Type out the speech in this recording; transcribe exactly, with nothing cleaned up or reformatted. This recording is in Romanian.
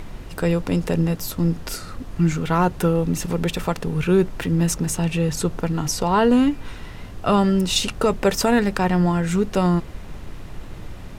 Că eu pe internet sunt înjurată, mi se vorbește foarte urât, primesc mesaje super nasoale um, și că persoanele care mă ajută